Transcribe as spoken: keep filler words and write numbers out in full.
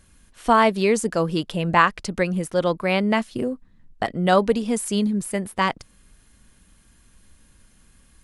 Five years ago he came back to bring his little grandnephew, but nobody has seen him since that